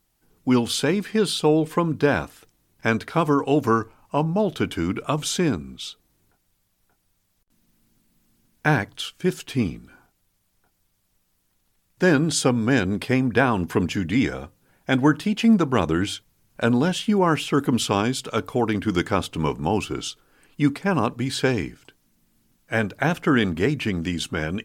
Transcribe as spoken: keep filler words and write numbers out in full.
will save his soul from death and cover over a multitude of sins. Acts fifteen. Then some men came down from Judea, and were teaching the brothers, "Unless you are circumcised according to the custom of Moses, you cannot be saved." And after engaging these men